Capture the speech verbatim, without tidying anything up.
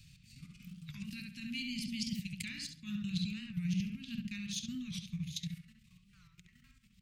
El tractament és més eficaç quan les larves joves encara són a l'escorça.